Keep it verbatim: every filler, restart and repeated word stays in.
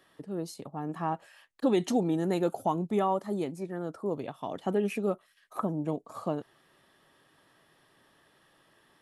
特别喜欢他特别著名的那个狂飙，他演技真的特别好，他的是个很容很